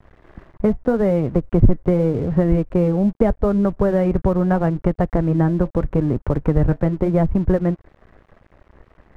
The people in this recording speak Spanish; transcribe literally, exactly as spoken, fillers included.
Esto de, de que se te, o sea, de que un peatón no pueda ir por una banqueta caminando porque le, porque de repente ya simplemente